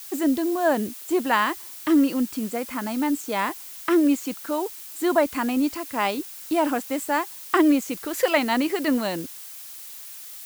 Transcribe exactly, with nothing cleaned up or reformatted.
गोजोनदोंमोन जेब्ला आंनि उनथिंजाय थानाय मानसिया आंनि सिटखौ जोबाय थानायनि थाखाय एयार हस्टेसआ आंनि सिटखौ सोलायनानै होदोंमोन।